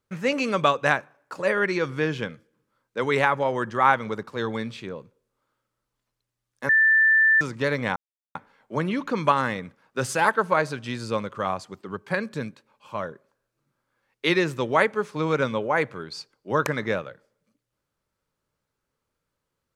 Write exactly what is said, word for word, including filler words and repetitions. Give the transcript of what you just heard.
I'm thinking about that clarity of vision that we have while we're driving with a clear windshield. And this is getting at, when you combine the sacrifice of Jesus on the cross with the repentant heart, it is the wiper fluid and the wipers working together.